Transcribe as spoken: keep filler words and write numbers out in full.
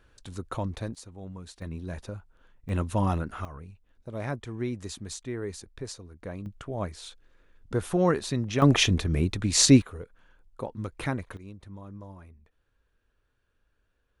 of the contents of almost any letter, in a violent hurry, that I had to read this mysterious epistle again twice, before its injunction to me to be secret got mechanically into my mind.